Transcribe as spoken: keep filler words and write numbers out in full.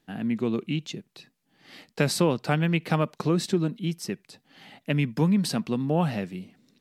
emi go lo Egypt. Ta so, time emi come up close to lo Egypt, emi bung him sample more heavy.